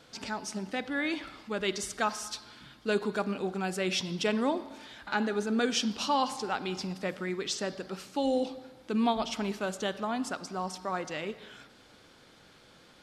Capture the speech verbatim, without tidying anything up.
Council in February, where they discussed local government organisation in general, and there was a motion passed at that meeting in February which said that before the March twenty-first deadline, so that was last Friday,